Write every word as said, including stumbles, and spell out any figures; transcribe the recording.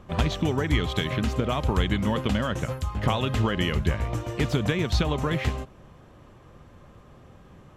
High school radio stations that operate in North America. College Radio Day. It's a day of celebration.